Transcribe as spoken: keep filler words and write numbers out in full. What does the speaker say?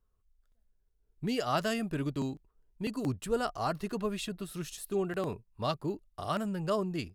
మీ ఆదాయం పెరుగుతూ, మీకు ఉజ్వల ఆర్థిక భవిష్యత్తు సృష్టిస్తూ ఉండటం మాకు ఆనందంగా ఉంది.